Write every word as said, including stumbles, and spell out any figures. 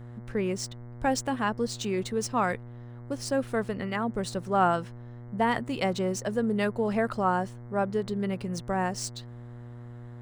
priest pressed the hapless Jew to his heart with so fervent an outburst of love that the edges of the monocle haircloth rubbed the Dominican's breast.